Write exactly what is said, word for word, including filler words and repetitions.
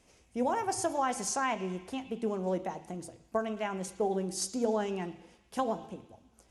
If you want to have a civilized society, you can't be doing really bad things like burning down this building, stealing, and killing people.